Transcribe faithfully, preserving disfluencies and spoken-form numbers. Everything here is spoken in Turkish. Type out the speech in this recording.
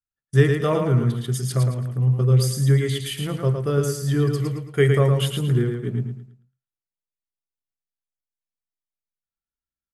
Zevk de almıyorum açıkçası çalmaktan. O kadar stüdyo geçmişim yok. Hatta stüdyoya oturup kayıt almıştım bile yok benim.